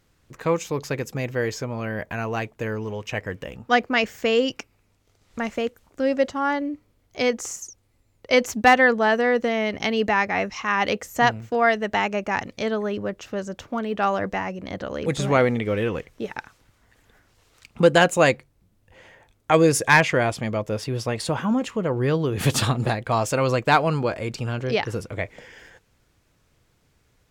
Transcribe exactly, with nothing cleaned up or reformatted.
The Coach looks like it's made very similar, and I like their little checkered thing. Like my fake, my fake Louis Vuitton, it's it's better leather than any bag I've had, except mm. for the bag I got in Italy, which was a twenty dollars bag in Italy. Which but, is why we need to go to Italy. Yeah. But that's like, I was, Asher asked me about this. He was like, so how much would a real Louis Vuitton bag cost? And I was like, that one, what, eighteen hundred dollars? Yeah. Is this? Okay.